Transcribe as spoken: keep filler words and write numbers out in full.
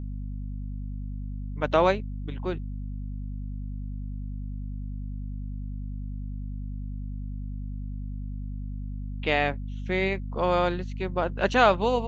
बताओ भाई, बिल्कुल। कैफे कॉलेज के बाद, अच्छा वो